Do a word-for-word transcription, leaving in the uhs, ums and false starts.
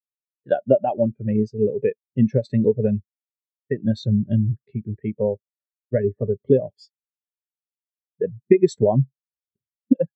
that, that that one for me is a little bit interesting, other than fitness and, and keeping people ready for the playoffs. The biggest one